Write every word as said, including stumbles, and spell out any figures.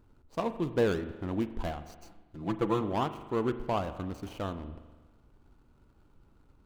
South was buried, and a week passed, and Winterbourne watched for a reply from Missus Charmond.